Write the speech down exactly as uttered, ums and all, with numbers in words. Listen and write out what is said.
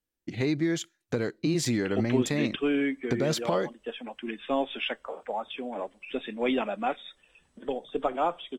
behaviors that are easier to maintain. Trucs, the best part. Dans tous les sens, chaque corporation. Alors donc tout ça c'est noyé dans la masse. Mais bon, c'est pas grave puisque